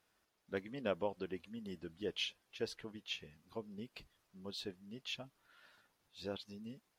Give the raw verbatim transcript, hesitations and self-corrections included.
La gmina borde les gminy de Biecz, Cieszkowice, Grodnik, Mosiewnicza, Dzierżyny,